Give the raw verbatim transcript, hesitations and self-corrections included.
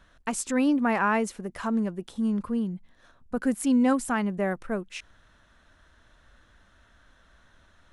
I strained my eyes for the coming of the king and queen, but could see no sign of their approach.